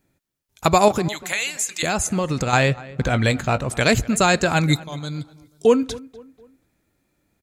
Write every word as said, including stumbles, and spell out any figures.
Aber auch in U K sind die ersten Model drei mit einem Lenkrad auf der rechten Seite angekommen und